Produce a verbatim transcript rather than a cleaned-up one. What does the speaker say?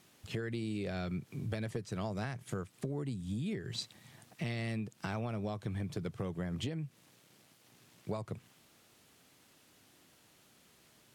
security um, benefits and all that for forty years. And I want to welcome him to the program. Jim, welcome.